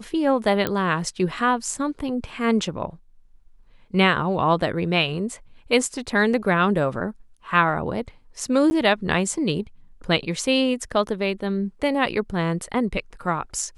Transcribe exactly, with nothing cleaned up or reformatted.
feel that at last you have something tangible. Now all that remains is to turn the ground over, harrow it, smooth it up nice and neat, plant your seeds, cultivate them, thin out your plants, and pick the crops.